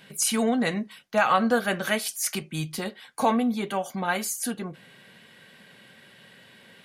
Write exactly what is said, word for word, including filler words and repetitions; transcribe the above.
Petitionen der anderen Rechtsgebiete kommen jedoch meist zu dem